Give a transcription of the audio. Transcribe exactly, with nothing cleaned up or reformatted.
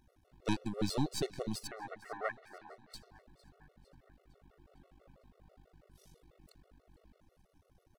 but the results it comes to are correct or not.